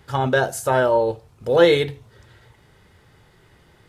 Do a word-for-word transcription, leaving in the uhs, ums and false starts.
combat style blade.